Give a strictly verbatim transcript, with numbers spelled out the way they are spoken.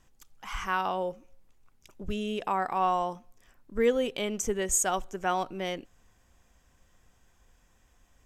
how we are all really into this self-development